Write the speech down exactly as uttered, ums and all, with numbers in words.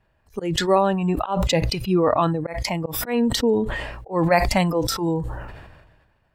drawing a new object if you are on the rectangle frame tool or rectangle tool.